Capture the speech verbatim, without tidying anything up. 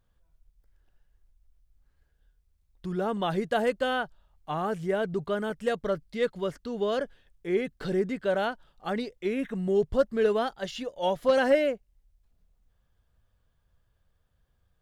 तुला माहीत आहे का, आज या दुकानातल्या प्रत्येक वस्तूवर एक खरेदी करा आणि एक मोफत मिळवा अशी ऑफर आहे?